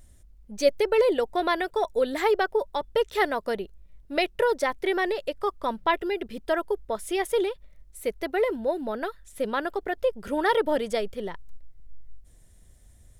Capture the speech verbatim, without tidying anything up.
ଯେତେବେଳେ ଲୋକମାନଙ୍କ ଓହ୍ଲାଇବାକୁ ଅପେକ୍ଷା ନକରି ମେଟ୍ରୋ ଯାତ୍ରୀମାନେ ଏକ କମ୍ପାର୍ଟମେଣ୍ଟ ଭିତରକୁ ପଶିଆସିଲେ, ସେତେବେଳେ ମୋ ମନ ସେମାନଙ୍କ ପ୍ରତି ଘୃଣାରେ ଭରିଯାଇଥିଲା।